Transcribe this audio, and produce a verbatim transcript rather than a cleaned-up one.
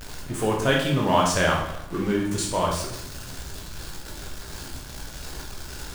Before taking the rice out, remove the spices.